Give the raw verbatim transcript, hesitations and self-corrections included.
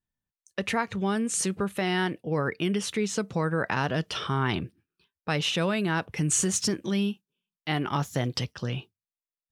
Attract one superfan or industry supporter at a time by showing up consistently and authentically.